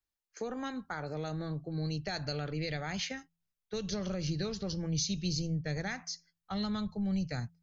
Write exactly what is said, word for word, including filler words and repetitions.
Formen part de la Mancomunitat de la Ribera Baixa tots els regidors dels municipis integrats en la Mancomunitat.